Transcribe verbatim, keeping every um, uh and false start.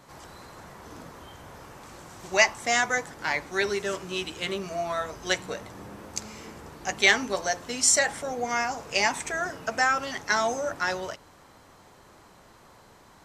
Wet fabric, I really don't need any more liquid. Again, we'll let these set for a while. After about an hour, I will